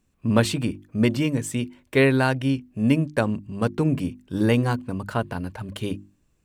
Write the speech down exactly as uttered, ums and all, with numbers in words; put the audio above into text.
ꯃꯁꯤꯒꯤ ꯃꯤꯠꯌꯦꯡ ꯑꯁꯤ ꯀꯦꯔꯂꯥꯒꯤ ꯅꯤꯡꯇꯝ ꯃꯇꯨꯡꯒꯤ ꯂꯩꯉꯥꯛꯅ ꯃꯈꯥ ꯇꯥꯅ ꯊꯝꯈꯤ꯫